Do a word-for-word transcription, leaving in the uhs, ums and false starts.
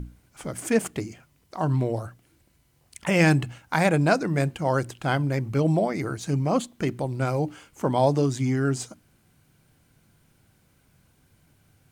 fifty or more. And I had another mentor at the time named Bill Moyers, who most people know from all those years